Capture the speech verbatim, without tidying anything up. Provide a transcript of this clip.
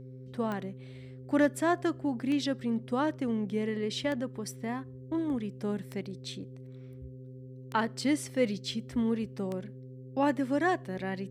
toare, curățată cu grijă prin toate unghierele și adăpostea un muritor fericit. Acest fericit muritor, o adevărată raritate,